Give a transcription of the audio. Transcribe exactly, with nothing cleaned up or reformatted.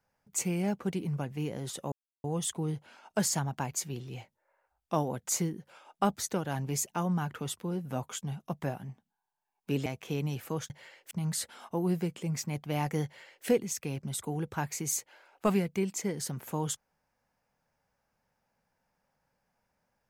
tærer på de involveredes overskud og samarbejdsvilje. Over tid opstår der en vis afmagt hos både voksne og børn. Vi lærer at kende i forsknings- og udviklingsnetværket Fællesskabende Skolepraksis, hvor vi har deltaget som forskere